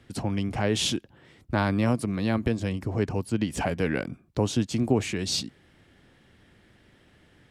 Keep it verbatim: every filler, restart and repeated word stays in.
从零开始。那你要怎么样变成一个会投资理财的人，都是经过学习。